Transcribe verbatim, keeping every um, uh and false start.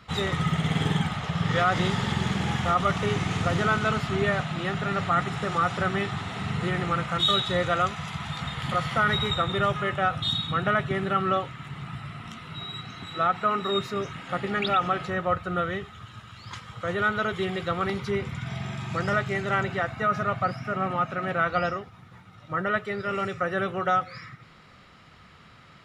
వ్యాధి కాబట్టి ప్రజలందరూ స్వీయ నియంత్రణ పాటిస్తే మాత్రమే దీనిని మనం కంట్రోల్ చేయగలం. ప్రస్తుతానికి గంభీరావుపేట మండల కేంద్రంలో లాక్డౌన్ రూల్స్ కఠినంగా అమలు చేయబడుతున్నవి. ప్రజలందరూ దీన్ని గమనించి మండల కేంద్రానికి అత్యవసర పరిస్థితుల్లో మాత్రమే రాగలరు. మండల కేంద్రంలోని ప్రజలు కూడా